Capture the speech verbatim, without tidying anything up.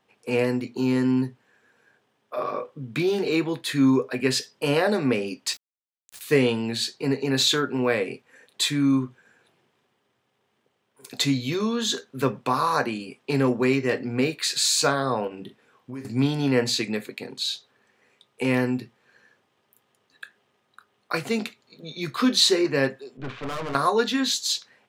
and in uh, being able to, I guess, animate things in, in a certain way, to, to use the body in a way that makes sound with meaning and significance. And I think you could say that the phenomenologists